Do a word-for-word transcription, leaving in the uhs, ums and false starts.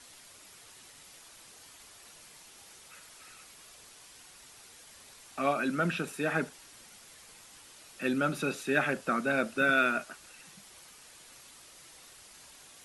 اه الممشى السياحي، الممشى السياحي بتاع دهب ده